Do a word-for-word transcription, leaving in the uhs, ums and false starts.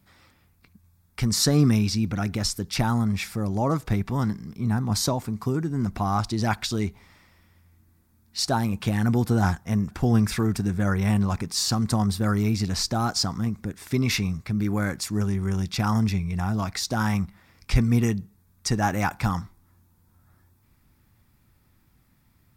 can seem easy, but I guess the challenge for a lot of people, and you know, myself included in the past, is actually staying accountable to that and pulling through to the very end. Like, it's sometimes very easy to start something, but finishing can be where it's really, really challenging, you know, like staying committed to that outcome.